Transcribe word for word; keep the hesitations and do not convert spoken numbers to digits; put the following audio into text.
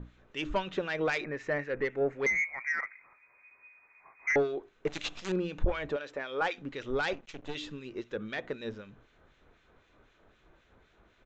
They function like light in the sense that they're both waves. So it's extremely important to understand light, because light traditionally is the mechanism